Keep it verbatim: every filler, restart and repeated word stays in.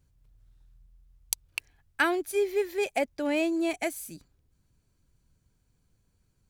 Aŋuti vivi etɔ̃e nye esi.